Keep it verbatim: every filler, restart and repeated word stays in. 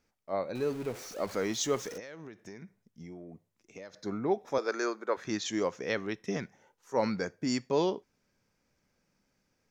uh, a little bit of, of a history of everything. You have to look for the little bit of history of everything from the people